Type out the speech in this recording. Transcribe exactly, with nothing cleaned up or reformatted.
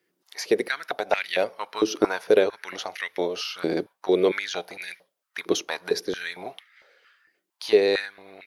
Σχετικά με τα πεντάρια, όπως ανέφερα, έχω πολλούς ανθρώπους που νομίζω ότι είναι τύπος πέντε στη ζωή μου και